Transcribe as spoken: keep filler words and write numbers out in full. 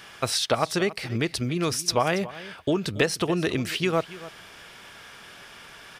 Starteweg mit minus zwei und beste Runde im Vierer.